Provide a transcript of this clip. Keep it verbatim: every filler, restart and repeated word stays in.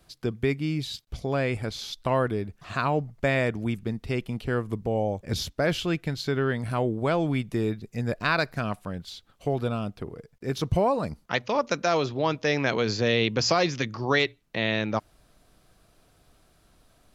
The Big East play has started, how bad we've been taking care of the ball, especially considering how well we did in the out-of-conference holding on to it. It's appalling. I thought that that was one thing that was a, besides the grit and the